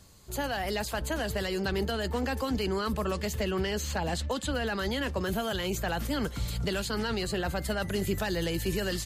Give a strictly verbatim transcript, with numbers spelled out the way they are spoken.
Las fachadas del Ayuntamiento de Cuenca continúan, por lo que este lunes a las ocho de la mañana ha comenzado la instalación de los andamios en la fachada principal del edificio del